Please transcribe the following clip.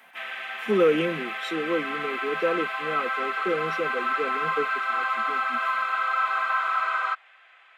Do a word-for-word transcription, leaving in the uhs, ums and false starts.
富勒因姆是位于美国加利福尼亚州克恩县的一个人口普查指定地区。